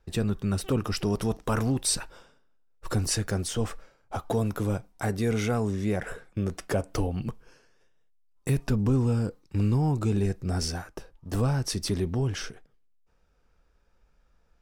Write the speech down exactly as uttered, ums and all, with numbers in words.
натянуты настолько, что вот-вот порвутся. В конце концов, Аконкво одержал верх над котом. Это было много лет назад, двадцать или больше.